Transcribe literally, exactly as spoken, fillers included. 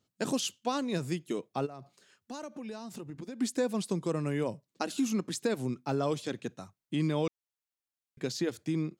Έχω σπάνια δίκιο, αλλά πάρα πολλοί άνθρωποι που δεν πιστεύαν στον κορονοϊό αρχίζουν να πιστεύουν, αλλά όχι αρκετά. Είναι όλη η διαδικασία αυτή